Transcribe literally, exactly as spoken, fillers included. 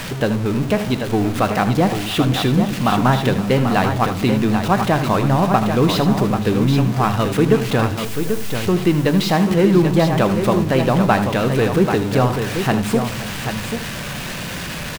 tận hưởng các dịch vụ và cảm giác sung sướng mà ma trận đem lại, hoặc tìm đường thoát ra khỏi nó bằng lối sống thuận tự nhiên hòa hợp với đất trời. Tôi tin đấng sáng thế luôn dang rộng vòng tay đón bạn trở về với tự do, hạnh phúc.